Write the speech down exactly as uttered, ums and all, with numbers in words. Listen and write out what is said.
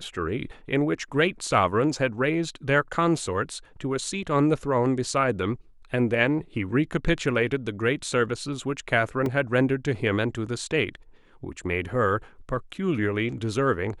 history in which great sovereigns had raised their consorts to a seat on the throne beside them, and then he recapitulated the great services which Catherine had rendered to him and to the state, which made her peculiarly deserving